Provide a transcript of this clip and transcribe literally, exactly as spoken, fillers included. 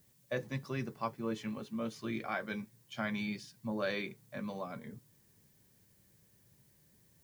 Ethnically, the population was mostly Iban, Chinese, Malay, and Melanau.